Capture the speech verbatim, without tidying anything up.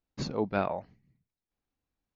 Obel.